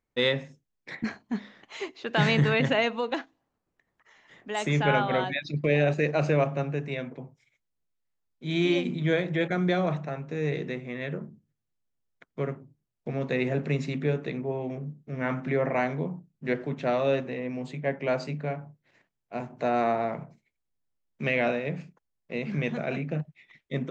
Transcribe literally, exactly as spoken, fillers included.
Es, Yo también tuve esa época. Black sí, pero creo que Sabbath. eso fue hace, hace bastante tiempo. Y Sí, yo he, yo he cambiado bastante de, de género. Por, como te dije al principio, tengo un, un amplio rango. Yo he escuchado desde música clásica hasta Megadeth, eh, Metallica.